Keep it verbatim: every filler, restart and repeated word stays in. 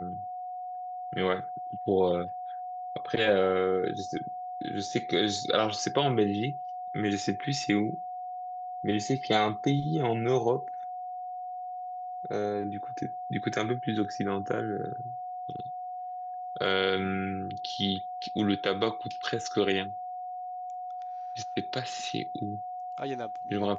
Mais ouais, pour euh, après, euh, je sais, je sais que je- alors je sais pas en Belgique, mais je sais plus c'est où. Mais je sais qu'il y a un pays en Europe, euh, du côté du côté un peu plus occidental, euh, euh, qui où le tabac coûte presque rien. Je sais pas c'est où. Ah, il y en a, il Je y me en a